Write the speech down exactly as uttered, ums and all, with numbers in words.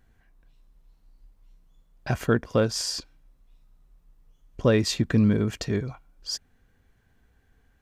effortless place you can move to.